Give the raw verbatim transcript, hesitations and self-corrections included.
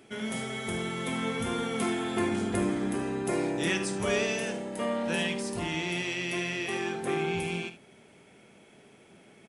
It's with